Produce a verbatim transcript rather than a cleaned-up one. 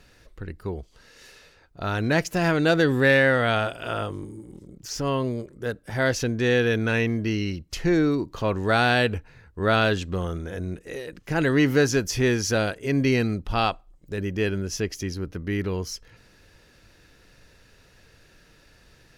Pretty cool. Uh, next, I have another rare uh, um, song that Harrison did in ninety-two called Ride Rajbun, and it kind of revisits his uh, Indian pop that he did in the sixties with the Beatles.